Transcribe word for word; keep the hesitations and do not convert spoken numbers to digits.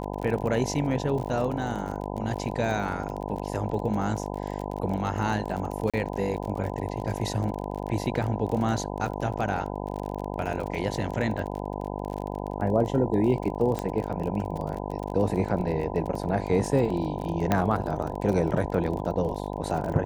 pero por ahí sí me hubiese gustado una, una chica o quizás un poco más, como más alta, más fuerte, con características físicas, físicas un poco más aptas para, para lo que ella se enfrenta. Ah, igual yo lo que vi es que todos se quejan de lo mismo, ¿eh? Todos se quejan de, del personaje ese y, y de nada más, la verdad. Creo que el resto le gusta a todos, o sea, el resto